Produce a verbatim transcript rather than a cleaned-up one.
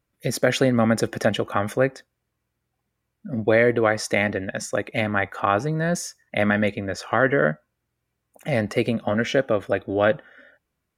especially in moments of potential conflict, where do I stand in this? Like, am I causing this? Am I making this harder? And taking ownership of like what